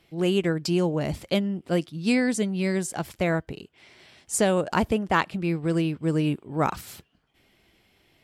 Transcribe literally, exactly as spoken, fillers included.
later deal with in like years and years of therapy. So I think that can be really, really rough.